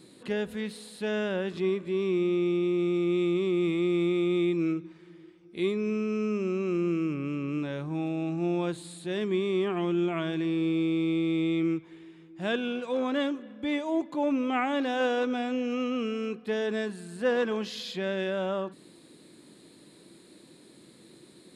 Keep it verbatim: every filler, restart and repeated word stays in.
في الساجدين إنه هو السميع العليم هل أنبئكم على من تنزل الشياطين